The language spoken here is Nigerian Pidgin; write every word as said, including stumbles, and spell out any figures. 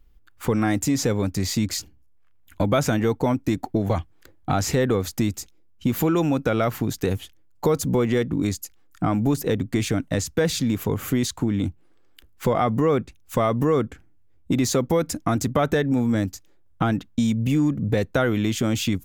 for nineteen seventy-six, Obasanjo come take over as head of state. He followed Murtala footsteps, cut budget waste, and boost education, especially for free schooling. For abroad, for abroad, he support anti-apartheid movement and he build better relationship